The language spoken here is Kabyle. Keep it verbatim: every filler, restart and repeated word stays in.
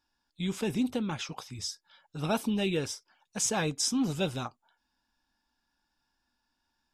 Yufa din tameɛcuqt-is, dɣa tenna-as: A Saɛid, tessneḍ baba?